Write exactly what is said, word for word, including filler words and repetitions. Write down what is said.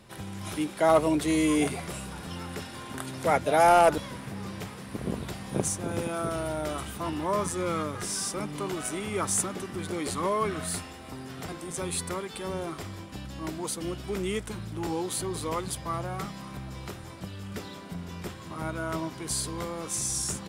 ficavam de quadrado. Essa é a famosa Santa Luzia, a Santa dos Dois Olhos. Diz a história que ela é uma moça muito bonita, doou seus olhos para, para uma pessoa